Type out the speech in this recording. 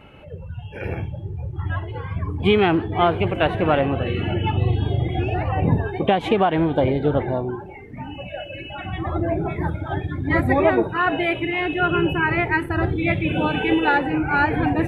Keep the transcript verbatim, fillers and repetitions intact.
जी ma'am, आज के potash के बारे में बताइए, पोटैश के बारे में बताइए जो रखा है। जैसे कि हम आप देख रहे हैं जो हम सारे S R O three eighty four के मुलाजिम आज हंडस